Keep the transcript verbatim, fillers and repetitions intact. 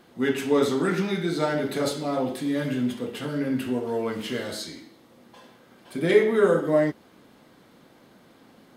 which was originally designed to test Model T engines but turned into a rolling chassis. Today we are going